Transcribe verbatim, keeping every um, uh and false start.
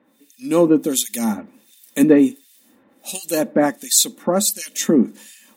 know that there's a God. And they hold that back. They suppress that truth.